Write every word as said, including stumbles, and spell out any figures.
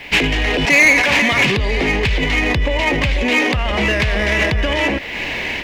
Take my load, oh, bless me, Father. Don't